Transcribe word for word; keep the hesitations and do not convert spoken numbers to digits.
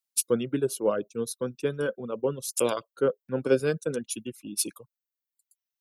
Disponibile su iTunes, contiene una bonus track non presente nel C D fisico.